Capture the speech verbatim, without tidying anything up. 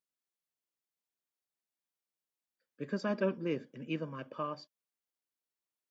Because I don't live in either my past